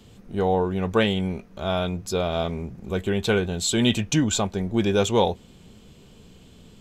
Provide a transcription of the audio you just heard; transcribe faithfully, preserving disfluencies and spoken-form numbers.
your, you know, brain and um, like your intelligence. So you need to do something with it as well.